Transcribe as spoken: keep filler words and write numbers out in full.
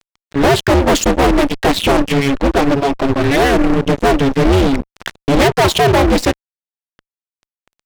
Lorsqu'on recevra une invitation du gouvernement congolais, nous devons devenir une intention dans cette